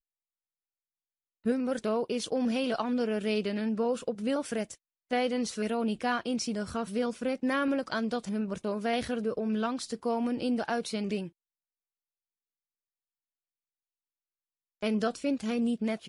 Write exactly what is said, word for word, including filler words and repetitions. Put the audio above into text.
Humberto is om hele andere redenen boos op Wilfred. Tijdens Veronica-incident gaf Wilfred namelijk aan dat Humberto weigerde om langs te komen in de uitzending. En dat vindt hij niet netjes.